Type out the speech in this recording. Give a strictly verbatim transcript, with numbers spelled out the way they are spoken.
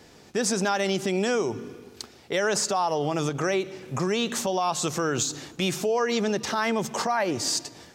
This is not anything new. Aristotle, one of the great Greek philosophers, before even the time of Christ,